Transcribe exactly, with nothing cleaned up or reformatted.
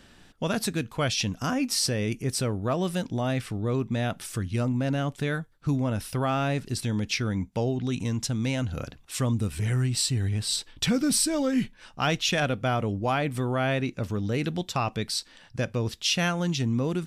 Well, that's a good question. I'd say it's a relevant life roadmap for young men out there who want to thrive as they're maturing boldly into manhood. From the very serious to the silly, I chat about a wide variety of relatable topics that both challenge and motivate